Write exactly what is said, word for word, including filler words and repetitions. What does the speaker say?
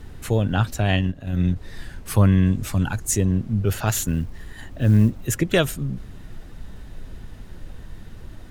Vor- und Nachteilen ähm, von, von Aktien befassen. Ähm, es gibt ja